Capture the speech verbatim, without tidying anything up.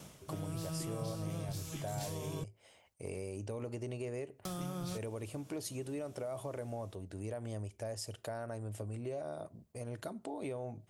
comunicaciones, amistades eh, y todo lo que tiene que ver. Pero por ejemplo, si yo tuviera un trabajo remoto y tuviera mis amistades cercanas y mi familia en el campo, yo